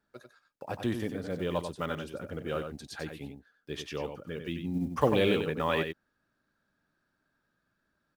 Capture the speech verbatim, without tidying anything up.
But I do think there's going to be a lot of managers that are going to be open to taking this job, and it'll be probably a little bit naive